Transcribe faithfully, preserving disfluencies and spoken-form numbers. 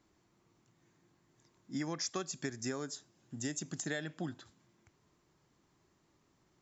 и вот что теперь делать дети потеряли пульт